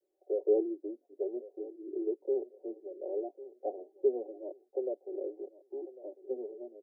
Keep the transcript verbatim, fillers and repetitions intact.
est réalisé sous anesthésie électrorégionale par un chirurgien stomatologue ou un chirurgien